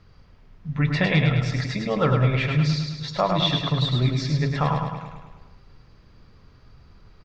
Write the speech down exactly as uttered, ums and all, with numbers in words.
Britain and sixteen other nations established consulates in the town.